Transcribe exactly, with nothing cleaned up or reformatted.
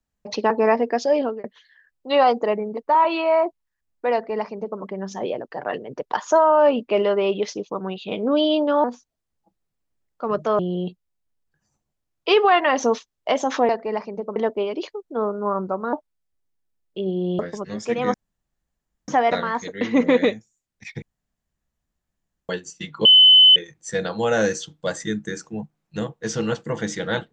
La chica que le hace caso dijo que no iba a entrar en detalles, pero que la gente como que no sabía lo que realmente pasó y que lo de ellos sí fue muy genuino, como todo. Y, y bueno, eso, eso fue lo que la gente, como lo que ella dijo, no, no andó más. Y Pues como no que sé qué queríamos saber tan más. genuino es. O el psicólogo que se enamora de su paciente, es como, no, eso no es profesional.